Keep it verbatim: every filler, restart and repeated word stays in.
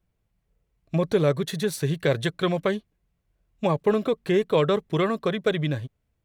ମୋତେ ଲାଗୁଛି ଯେ ସେହି କାର୍ଯ୍ୟକ୍ରମ ପାଇଁ ମୁଁ ଆପଣଙ୍କ କେକ୍ ଅର୍ଡର ପୂରଣ କରିପାରିବି ନାହିଁ।